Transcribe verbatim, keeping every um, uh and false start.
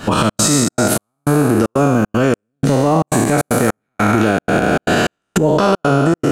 وخمسين ألف عامل بدوام غير متوافق. وقال